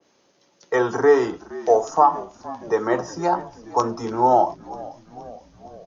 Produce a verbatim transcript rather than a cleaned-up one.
El rey Offa de Mercia continuó.